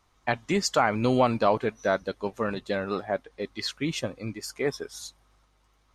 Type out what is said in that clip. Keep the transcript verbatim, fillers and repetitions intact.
At this time no one doubted that the Governor-General had a discretion in these cases.